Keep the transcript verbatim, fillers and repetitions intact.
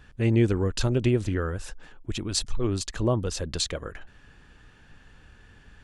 They knew the rotundity of the Earth, which it was supposed Columbus had discovered.